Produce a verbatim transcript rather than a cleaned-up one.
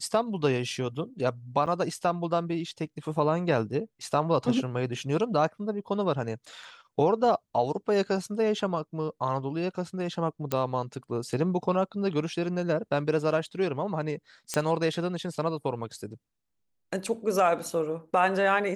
İstanbul'da yaşıyordun. Ya bana da İstanbul'dan bir iş teklifi falan geldi. İstanbul'a Hı hı. taşınmayı düşünüyorum da aklımda bir konu var hani. Orada Avrupa yakasında yaşamak mı, Anadolu yakasında yaşamak mı daha mantıklı? Senin bu konu hakkında görüşlerin neler? Ben biraz araştırıyorum ama hani sen orada yaşadığın için sana da sormak istedim. E, Çok güzel bir soru. Bence yani